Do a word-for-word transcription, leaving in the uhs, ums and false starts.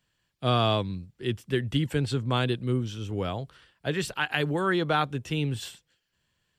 Um, it's their defensive-minded moves as well. I just I, I worry about the team's